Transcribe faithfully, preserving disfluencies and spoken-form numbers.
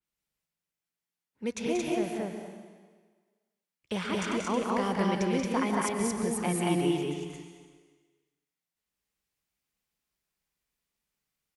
Mit Hilfe. Er hat die Aufgabe mit Hilfe eines Buches erledigt.